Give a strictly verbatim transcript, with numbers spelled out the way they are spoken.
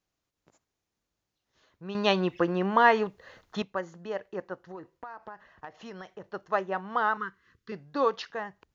Меня не понимают, типа Сбер это твой папа, Афина это твоя мама, ты дочка.